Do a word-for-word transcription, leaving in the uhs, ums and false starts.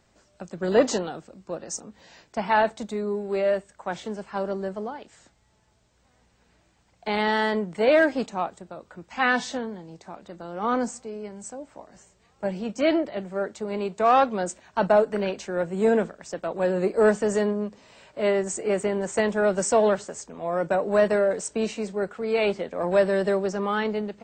of the religion of Buddhism to have to do with questions of how to live a life. And there he talked about compassion, and he talked about honesty and so forth. But he didn't advert to any dogmas about the nature of the universe, about whether the Earth is in, is, is in the center of the solar system, or about whether species were created, or whether there was a mind independent